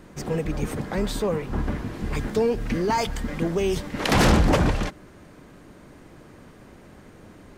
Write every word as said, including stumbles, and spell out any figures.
It's gonna be different. I'm sorry. I don't like the way